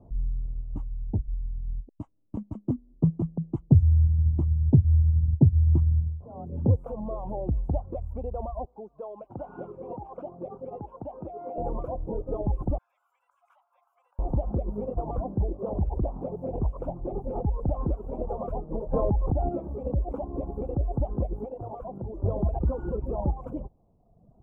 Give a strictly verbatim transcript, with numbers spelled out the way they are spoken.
What's in my home? That back fitted on my uncle's dome. That back fitted, that back fitted, that back fitted on my uncle's dome. That back fitted on my uncle's dome. That back fitted, that back fitted, that back fitted on my uncle's dome. That back fitted, that back fitted, that back fitted on my uncle's dome. And I go to the dome.